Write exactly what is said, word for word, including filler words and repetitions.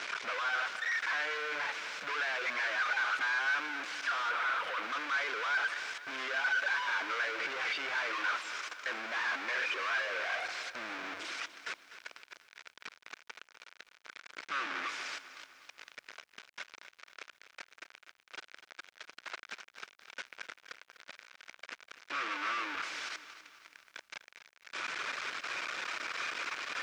แบบว่าให้ดูแลยังไงครับอาบน้ำทาขนบ้างไหมหรือว่ามีอาหารอะไรที่พี่ให้ครับเป็นอาหารเม็ดหรือว่าอะไรอืมอืม